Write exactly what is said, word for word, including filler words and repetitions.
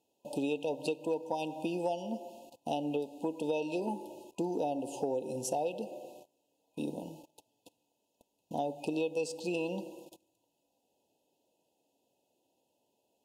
create object to a point P one and put value two and four inside P one. Now clear the screen.